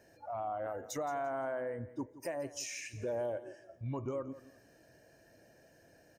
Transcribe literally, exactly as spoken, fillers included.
uh, trying to catch the modern